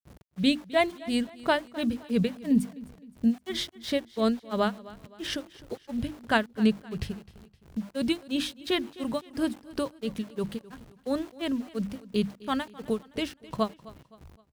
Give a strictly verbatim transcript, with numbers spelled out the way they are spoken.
বিজ্ঞানী দীর্ঘকাল ধরে ভেবেছেন যে নিঃশ্বাসের গন্ধ পাওয়া অভ্যেসকার অনেক কঠিন। যদিও নিঃশ্বাসের দুর্গন্ধযুক্ত একটি লোকে অন্যের মধ্যে এটি শনাক্ত করতে সক্ষম।